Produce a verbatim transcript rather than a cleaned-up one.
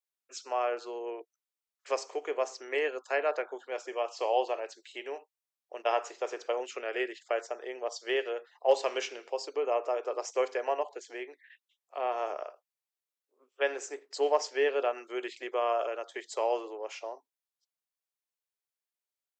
jetzt mal so was gucke, was mehrere Teile hat, dann gucke ich mir das lieber zu Hause an als im Kino. Und da hat sich das jetzt bei uns schon erledigt, falls dann irgendwas wäre, außer Mission Impossible, da, da, das läuft ja immer noch, deswegen. Äh, wenn es nicht sowas wäre, dann würde ich lieber äh, natürlich zu Hause sowas schauen.